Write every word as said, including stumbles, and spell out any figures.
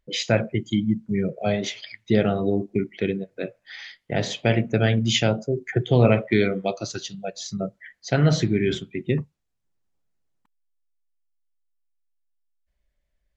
İşler pek iyi gitmiyor. Aynı şekilde diğer Anadolu kulüplerinin de. Yani Süper Lig'de ben gidişatı kötü olarak görüyorum makas açılma açısından. Sen nasıl görüyorsun peki?